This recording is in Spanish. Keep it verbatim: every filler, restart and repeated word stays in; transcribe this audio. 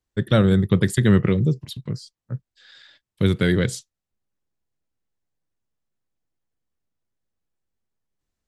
Eh, Claro, en el contexto que me preguntas, por supuesto. Por eso te digo eso.